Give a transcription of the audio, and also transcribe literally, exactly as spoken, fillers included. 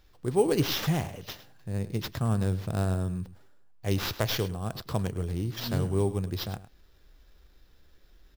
We've already said uh, it's kind of um, a special night, it's comic relief, so mm. we're all going to be sat